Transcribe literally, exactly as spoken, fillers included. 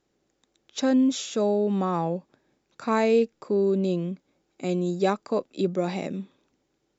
Chen Show Mao Kai Kuning and Yaacob Ibrahim